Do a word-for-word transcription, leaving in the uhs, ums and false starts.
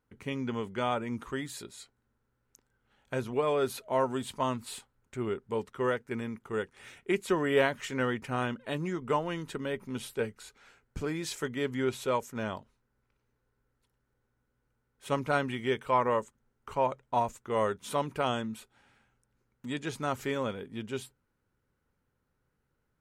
the kingdom of God increases, as well as our response to it, both correct and incorrect. It's a reactionary time, and you're going to make mistakes. Please forgive yourself now. Sometimes you get caught off, caught off guard. Sometimes you're just not feeling it. You're just